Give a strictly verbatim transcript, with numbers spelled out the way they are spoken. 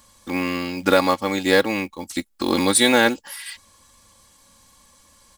un drama familiar, un conflicto emocional.